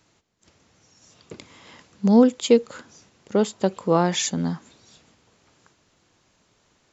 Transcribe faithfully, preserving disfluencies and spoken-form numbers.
мультик простоквашино